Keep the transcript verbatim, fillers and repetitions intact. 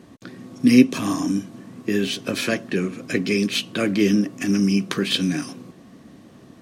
Napalm is effective against dug-in enemy personnel.